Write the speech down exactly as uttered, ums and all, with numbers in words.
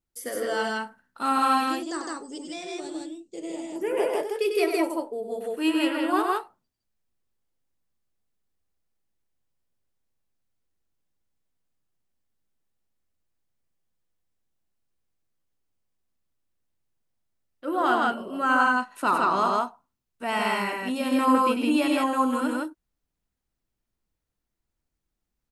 sự uh, dân tộc Việt Nam mình, cho nên là rất là thích cái trang phục của bộ, bộ phim này luôn á. Đúng rồi, mà phở và piano, tiếng piano nữa.